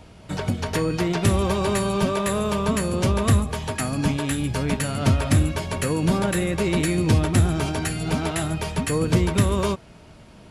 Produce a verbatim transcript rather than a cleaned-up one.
কলি গো আমি হইলাম তোমারে দিওয়ানা কলি গো।